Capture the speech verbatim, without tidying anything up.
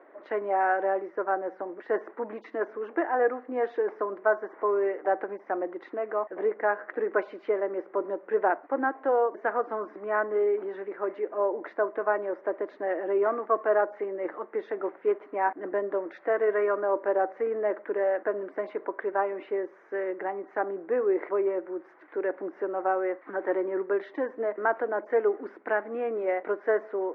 Leczenia realizowane są przez publiczne służby, ale również są dwa zespoły ratownictwa medycznego w Rykach, których właścicielem jest podmiot prywatny. Ponadto zachodzą zmiany, jeżeli chodzi o ukształtowanie ostateczne rejonów operacyjnych. Od pierwszego kwietnia będą cztery rejony operacyjne, które w pewnym sensie pokrywają się z granicami byłych województw, które funkcjonowały na terenie Lubelszczyzny. Ma to na celu usprawnienie procesu